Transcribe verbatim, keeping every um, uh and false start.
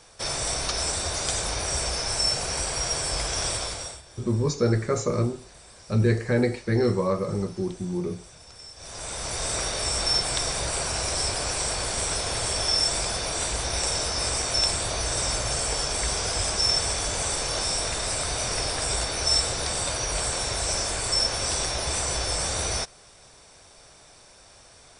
Bewusst eine Kasse an, an der keine Quengelware angeboten wurde.